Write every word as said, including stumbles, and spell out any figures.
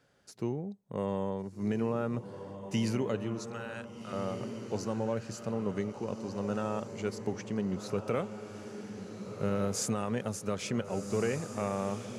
V minulém teaseru a dílu jsme oznamovali chystanou novinku a to znamená, že spouštíme newsletter s námi a s dalšími autory a